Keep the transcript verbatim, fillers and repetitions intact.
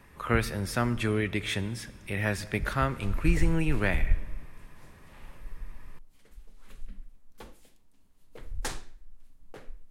Of course, in some jurisdictions, it has become increasingly rare.